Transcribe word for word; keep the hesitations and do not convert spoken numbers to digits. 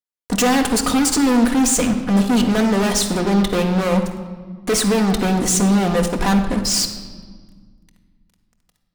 The drought was constantly increasing, and the heat none the less for the wind being north, this wind being the simoom of the pampas.